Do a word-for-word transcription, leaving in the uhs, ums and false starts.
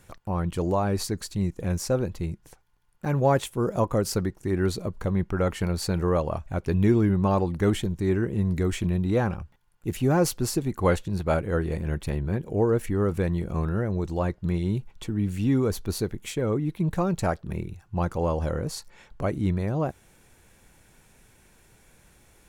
on July sixteenth and seventeenth. And watch for Elkhart Civic Theater's upcoming production of Cinderella at the newly remodeled Goshen Theater in Goshen, Indiana. If you have specific questions about area entertainment, or if you're a venue owner and would like me to review a specific show, you can contact me, Michael L. Harris, by email at